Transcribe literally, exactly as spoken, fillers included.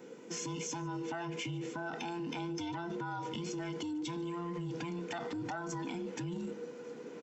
six seven five three four and ended up off is like in January two thousand three.